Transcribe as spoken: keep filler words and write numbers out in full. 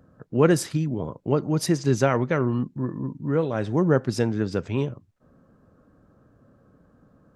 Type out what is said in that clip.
What does he want? What What's his desire? We got to re- realize we're representatives of him.